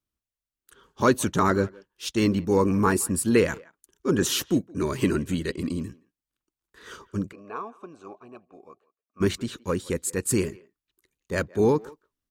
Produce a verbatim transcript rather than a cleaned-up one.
Heutzutage stehen die Burgen meistens leer und es spukt nur hin und wieder in ihnen. Und genau von so einer Burg möchte ich euch jetzt erzählen. Der Burg